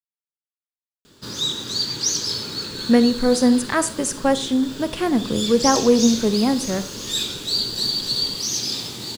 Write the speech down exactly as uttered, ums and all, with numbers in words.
Many persons ask this question mechanically without waiting for the answer.